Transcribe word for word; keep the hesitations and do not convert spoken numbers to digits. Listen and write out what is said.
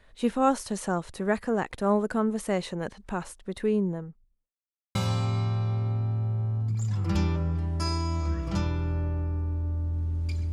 She forced herself to recollect all the conversation that had passed between them.